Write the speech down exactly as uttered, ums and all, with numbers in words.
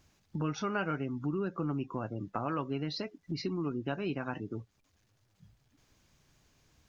Bolsonaroren buru ekonomikoa den Paolo Guedesek disimulurik gabe iragarri du.